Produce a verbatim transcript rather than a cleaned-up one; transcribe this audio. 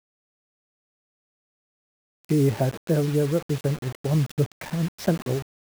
He had earlier represented Wandsworth Central